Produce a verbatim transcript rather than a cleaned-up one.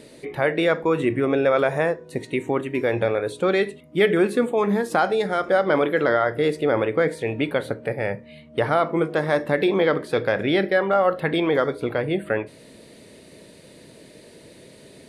Third day आपको GPU मिलने वाला है, सिक्सटी फोर जीबी का इंटरनल स्टोरेज। ये ड्यूल सिम फोन है, साथ ही यहाँ पे आप मेमोरी कार्ड लगा के इसकी मेमोरी को एक्सटेंड भी कर सकते हैं। यहाँ आपको मिलता है थर्टीन मेगापिक्सल का रियर कैमरा और थर्टीन मेगापिक्सल का ही फ्रंट।